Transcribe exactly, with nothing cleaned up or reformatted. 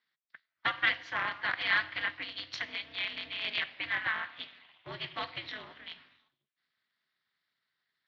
Apprezzata è anche la pelliccia di agnelli neri appena nati o di pochi giorni.